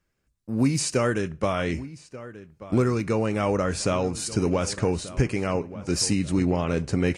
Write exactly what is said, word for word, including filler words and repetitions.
We started by literally going out ourselves to the West Coast, picking out the seeds we wanted to make